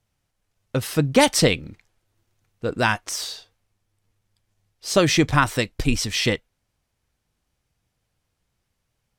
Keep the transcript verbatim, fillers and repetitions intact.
of forgetting that that sociopathic piece of shit